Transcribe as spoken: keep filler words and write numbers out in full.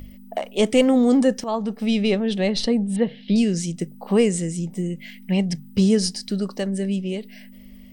até no mundo atual do que vivemos, não é? Cheio de desafios e de coisas e de, não é? De peso de tudo o que estamos a viver.